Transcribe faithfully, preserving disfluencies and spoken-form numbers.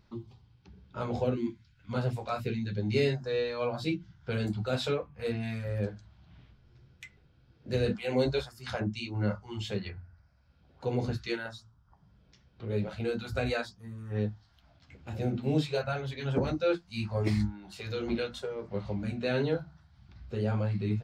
a lo mejor más enfocada hacia el independiente o algo así, pero en tu caso, eh, desde el primer momento se fija en ti una, un sello. ¿Cómo gestionas? Porque imagino que tú estarías eh, haciendo tu música, tal, no sé qué, no sé cuántos, y con seis dos mil ocho, pues con veinte años, te llaman y te dicen